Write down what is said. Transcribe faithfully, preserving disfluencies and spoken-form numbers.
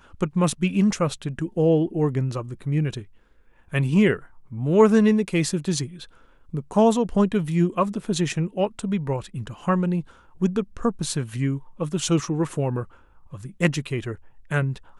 but must be entrusted to all organs of the community. And here, more than in the case of disease, the causal point of view of the physician ought to be brought into harmony with the purposive view of the social reformer, of the educator, and